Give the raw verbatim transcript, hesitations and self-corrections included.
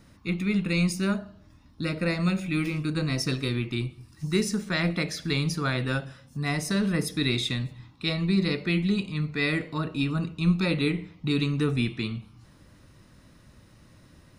It will drain the lacrimal fluid into the nasal cavity. This fact explains why the nasal respiration can be rapidly impaired or even impeded during the weeping.